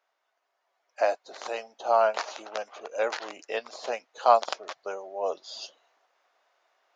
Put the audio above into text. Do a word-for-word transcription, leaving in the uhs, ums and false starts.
At the same time, she went to every N Sync concert there was.